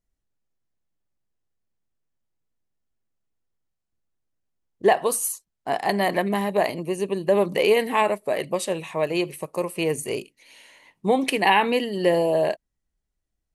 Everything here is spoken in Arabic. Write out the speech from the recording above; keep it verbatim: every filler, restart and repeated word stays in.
لا بص، انا لما هبقى انفيزبل ده مبدئيا هعرف بقى البشر اللي حواليا بيفكروا فيا ازاي. ممكن اعمل